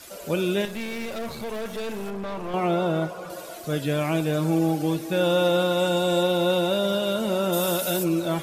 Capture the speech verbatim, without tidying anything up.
والذي أخرج المرعى فجعله غثاء